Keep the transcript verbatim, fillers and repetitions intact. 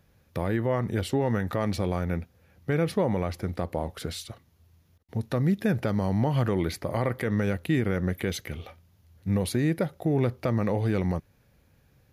Taivaan ja Suomen kansalainen meidän suomalaisten tapauksessa. Mutta miten tämä on mahdollista arkemme ja kiireemme keskellä? No siitä kuulet tämän ohjelman.